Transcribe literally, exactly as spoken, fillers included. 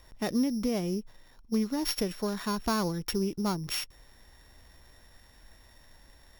At midday, we rested for a half hour to eat lunch.